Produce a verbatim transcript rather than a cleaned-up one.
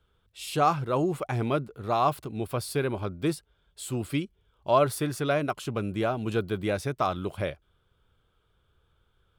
شاہ رؤف احمد رأفت مفسر محدث صوفی اور سلسلہ نقشبندیہ مجددیہ سے تعلق ہے.